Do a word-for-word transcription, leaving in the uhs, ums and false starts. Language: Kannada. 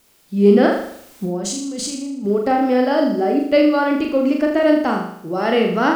ಏನ ವಾಷಿಂಗ್ ಮಷೀನಿನ್ ಮೋಟಾರ್ ಮ್ಯಾಲ ಲೈಫ್ ಟೈಮ್ ವಾರಂಟಿ ಕೊಡ್ಲಿಕತ್ತಾರಂತ, ವಾರೆ ವಾ.